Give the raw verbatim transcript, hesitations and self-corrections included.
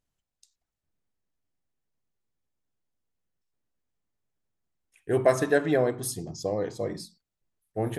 Eu passei de avião aí por cima, só, só isso. Ponte